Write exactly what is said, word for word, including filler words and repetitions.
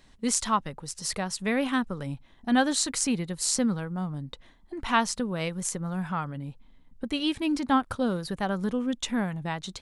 This topic was discussed very happily, and others succeeded of similar moment, and passed away with similar harmony. But the evening did not close without a little return of agitation.